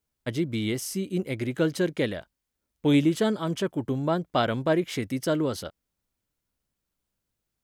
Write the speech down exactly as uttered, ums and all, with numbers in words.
म्हाजी BSc in agriculture केल्या. पयलींच्यान आमच्या कुटुंबांत पारंपारीक शेती चालू आसा.